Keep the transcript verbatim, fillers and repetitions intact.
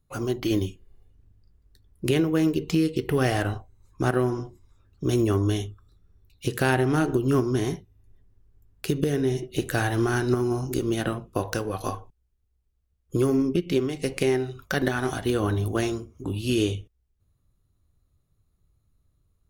wa me dini. Gin weng gitye ki twero marom me nyome. I kare ma gunyome ki bene i kare ma nongo gimito poke woko. Nyom bitime keken ka dano aryo ni weng guye.